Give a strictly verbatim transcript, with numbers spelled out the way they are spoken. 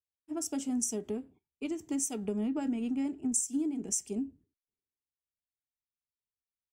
have a special inserter. It is placed subdermally by making an incision in the skin.